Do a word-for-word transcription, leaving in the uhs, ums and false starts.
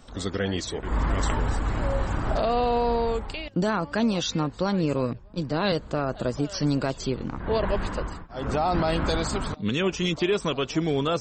За границу? Да, конечно, планирую. И да, это отразится негативно. Мне очень интересно, почему у нас